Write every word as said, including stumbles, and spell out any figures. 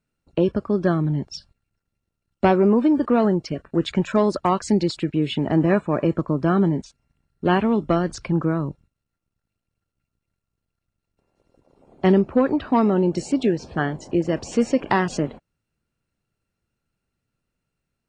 Apical dominance. By removing the growing tip, which controls auxin distribution and therefore apical dominance, lateral buds can grow. An important hormone in deciduous plants is abscisic acid.